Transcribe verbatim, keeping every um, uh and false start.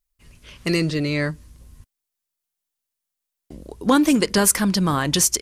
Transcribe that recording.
An engineer. One thing that does come to mind, just